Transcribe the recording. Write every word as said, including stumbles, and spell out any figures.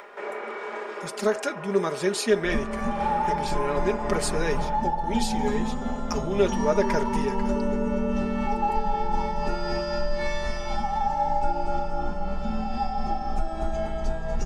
Es tracta d'una emergència mèdica, ja que generalment precedeix o coincideix amb una aturada cardíaca.